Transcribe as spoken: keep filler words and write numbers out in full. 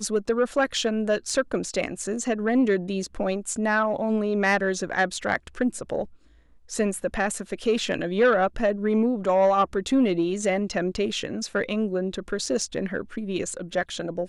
with the reflection that circumstances had rendered these points now only matters of abstract principle, since the pacification of Europe had removed all opportunities and temptations for England to persist in her previous objectionable